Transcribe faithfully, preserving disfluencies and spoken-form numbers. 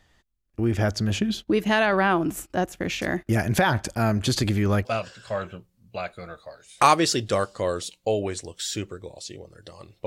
We've had some issues. We've had our rounds, that's for sure. Yeah. In fact, um, just to give you like about the cars, black owner cars. Obviously, dark cars always look super glossy when they're done.